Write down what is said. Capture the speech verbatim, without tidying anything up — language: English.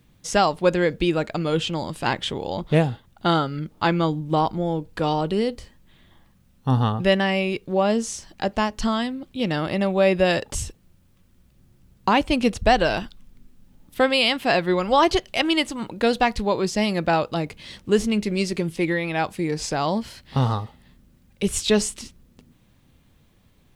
self, whether it be like emotional or factual. Yeah. Um, I'm a lot more guarded uh-huh. than I was at that time, you know, in a way that I think it's better for me and for everyone. Well, I just, I mean, it goes back to what we're saying about like listening to music and figuring it out for yourself. Uh-huh. It's just,